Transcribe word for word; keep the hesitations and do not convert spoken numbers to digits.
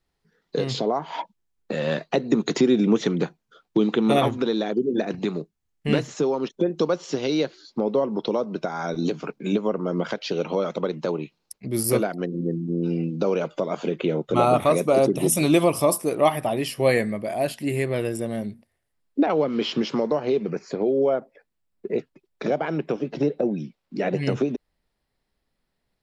آه، مم. صلاح آه، قدم كتير الموسم ده، ويمكن من فعلا. افضل اللاعبين اللي قدموا. مم. بس هو مشكلته بس هي في موضوع البطولات بتاع الليفر الليفر ما ما خدش غير هو يعتبر الدوري. طلع بالظبط. من من دوري ابطال افريقيا، وطلع ما من خلاص حاجات بقى كتير تحس ان جدا. الليفر خلاص راحت عليه شويه، ما بقاش ليه هيبه زي زمان. لا هو مش مش موضوع هيبه، بس هو غاب عنه التوفيق كتير قوي، يعني مم. التوفيق